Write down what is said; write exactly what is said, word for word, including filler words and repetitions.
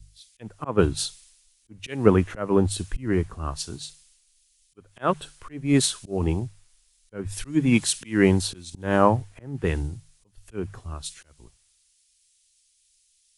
and others who generally travel in superior classes, without previous warning, go through the experiences now and then of third-class traveling.